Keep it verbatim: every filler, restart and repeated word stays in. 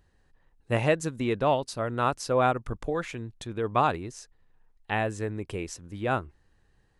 The heads of the adults are not so out of proportion to their bodies as in the case of the young.